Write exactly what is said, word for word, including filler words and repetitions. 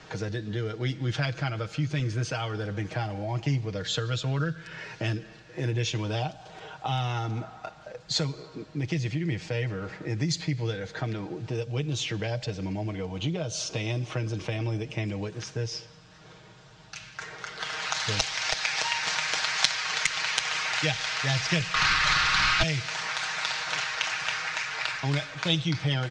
because I didn't do it. We, we've had kind of a few things this hour that have been kind of wonky with our service order, and in addition with that. Um, so, Mackenzie, if you do me a favor, these people that have come to that witnessed your baptism a moment ago, would you guys stand, friends and family that came to witness this? Good. Yeah, yeah, it's good. Hey, I want to thank you, parents.